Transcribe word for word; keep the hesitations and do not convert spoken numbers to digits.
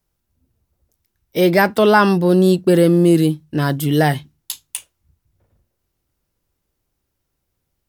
Ị gatụla mbụ n'ikpere mmiri na Julaị?